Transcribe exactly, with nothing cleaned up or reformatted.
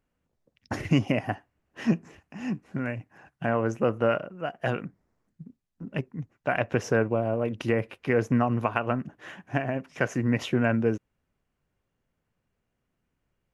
Yeah. Like, I always love the that um, like that episode where like Jake goes non-violent uh, because he misremembers